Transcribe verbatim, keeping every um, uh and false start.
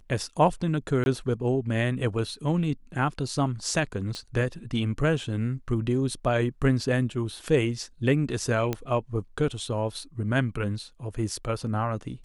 As often occurs with old men, it was only after some seconds that the impression produced by Prince Andrew's face linked itself up with Kutuzov's remembrance of his personality.